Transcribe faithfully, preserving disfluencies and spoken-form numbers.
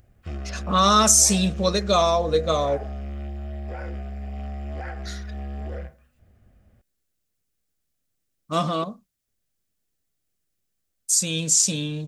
Ah, sim, pô, legal, legal. Aham. Sim, sim.